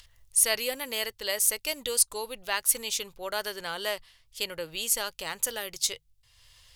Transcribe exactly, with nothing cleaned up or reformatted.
சரியான நேரத்துல second dose Covid vaccination போடாததுனால என்னோட வீசா கேன்சல் ஆயிடுச்சு.